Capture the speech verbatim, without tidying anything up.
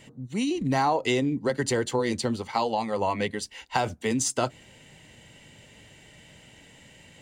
We now in record territory in terms of how long our lawmakers have been stuck.